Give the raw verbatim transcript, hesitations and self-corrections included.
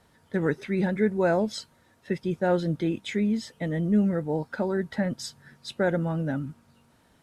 There were three hundred wells, fifty thousand date trees, and innumerable colored tents spread among them.